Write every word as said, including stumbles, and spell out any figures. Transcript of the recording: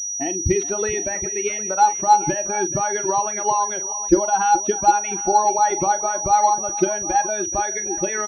And Pistolier back at the end, but up front, Bathurst Bogan rolling along. Two and a half, Chobani, four away, Bobo Bo on the turn. Bathurst Bogan clear of